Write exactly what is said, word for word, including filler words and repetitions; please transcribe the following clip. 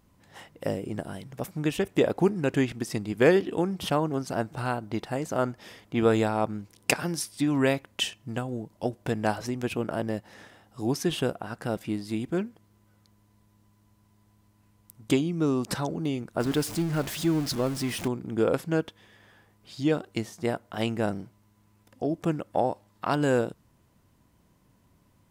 äh, in ein Waffengeschäft. Wir erkunden natürlich ein bisschen die Welt und schauen uns ein paar Details an, die wir hier haben. Ganz direct, no open. Da sehen wir schon eine russische A K siebenundvierzig. Gamel Towning. Also das Ding hat vierundzwanzig Stunden geöffnet. Hier ist der Eingang. Open all, alle